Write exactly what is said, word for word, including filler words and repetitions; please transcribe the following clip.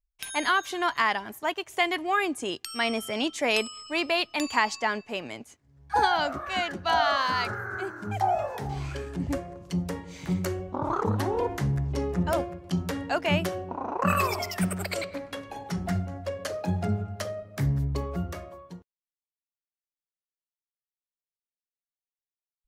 And optional add-ons like extended warranty, minus any trade, rebate, and cash down payment. Oh, good box! Oh, okay.